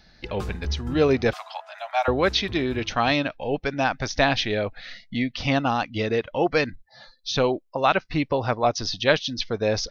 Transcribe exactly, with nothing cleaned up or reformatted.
opened. It's really difficult. And no matter what you do to try and open that pistachio, you cannot get it open. So a lot of people have lots of suggestions for this.